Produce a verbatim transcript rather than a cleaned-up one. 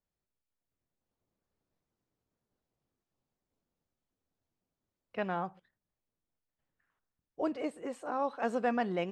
Genau. Und es ist auch, also wenn man länger